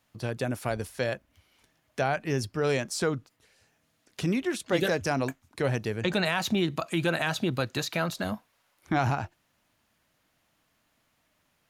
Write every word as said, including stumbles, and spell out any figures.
to identify the fit. That is brilliant. So can you just break you gonna, that down? A, go ahead, David. Are you going to ask me? Are you going to ask me about discounts now?